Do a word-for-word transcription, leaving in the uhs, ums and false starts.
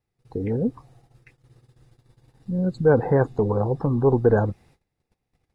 There. That's about half the weld, and a little bit out of